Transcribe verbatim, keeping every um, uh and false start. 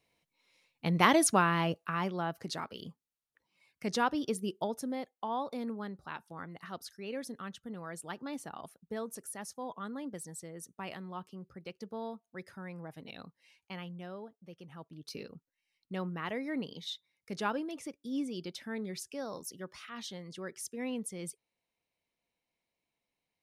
And that is why I love Kajabi. Kajabi is the ultimate all-in-one platform that helps creators and entrepreneurs like myself build successful online businesses by unlocking predictable, recurring revenue. And I know they can help you too. No matter your niche, Kajabi makes it easy to turn your skills, your passions, your experiences